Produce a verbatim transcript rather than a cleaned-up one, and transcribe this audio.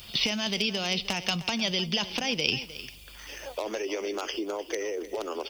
se han adherido a esta campaña del Black Friday? Hombre, yo me imagino que, bueno, no